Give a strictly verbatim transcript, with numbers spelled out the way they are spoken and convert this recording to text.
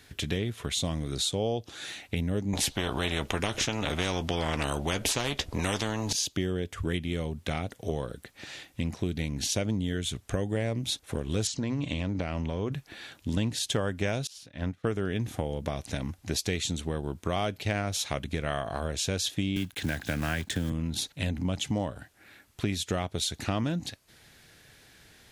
Today for Song of the Soul, a Northern Spirit Radio production available on our website, northern spirit radio dot org, including seven years of programs for listening and download, links to our guests, and further info about them, the stations where we're broadcast, how to get our R S S feed, connect on iTunes, and much more. Please drop us a comment.